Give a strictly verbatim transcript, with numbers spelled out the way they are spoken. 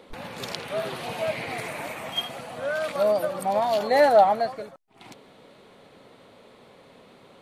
లేదు ఆంబులెన్స్